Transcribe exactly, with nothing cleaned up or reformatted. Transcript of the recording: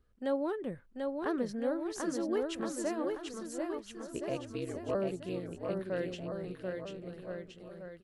No wonder, no wonder. I'm as nervous I'm as a witch myself. myself. The egg beater word again, encouraging, encouraging, encouraging, encouraging.